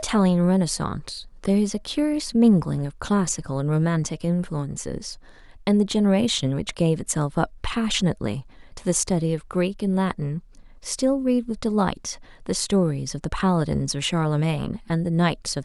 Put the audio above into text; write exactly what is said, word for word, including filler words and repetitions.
Italian Renaissance, there is a curious mingling of classical and romantic influences, and the generation which gave itself up passionately to the study of Greek and Latin still read with delight the stories of the paladins of Charlemagne and the knights of